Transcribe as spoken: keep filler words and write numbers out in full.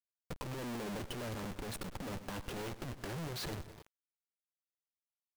como el nombre que le habrán puesto como para que quitándose